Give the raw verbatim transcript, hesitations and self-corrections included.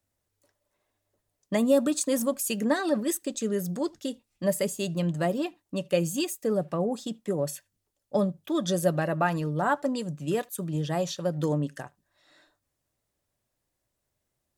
На необычный звук сигнала выскочил из будки на соседнем дворе неказистый лопоухий пес. Он тут же забарабанил лапами в дверцу ближайшего домика.